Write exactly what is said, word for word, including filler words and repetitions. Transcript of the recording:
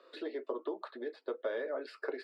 Das Produkt wird dabei als